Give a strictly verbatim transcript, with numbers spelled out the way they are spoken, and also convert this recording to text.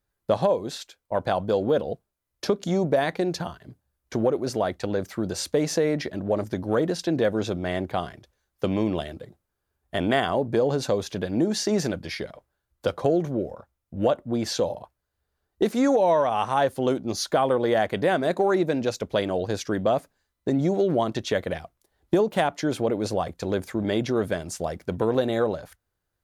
The host, our pal Bill Whittle, took you back in time to what it was like to live through the space age and one of the greatest endeavors of mankind, the moon landing. And now, Bill has hosted a new season of the show, The Cold War, What We Saw. If you are a highfalutin scholarly academic, or even just a plain old history buff, then you will want to check it out. Bill captures what it was like to live through major events like the Berlin airlift,